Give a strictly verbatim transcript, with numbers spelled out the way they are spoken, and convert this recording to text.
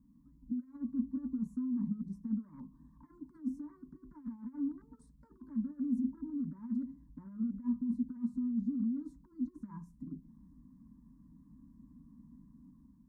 e autoproteção na rede estadual. A intenção é preparar alunos, educadores e comunidade para lidar com situações de risco e desastre.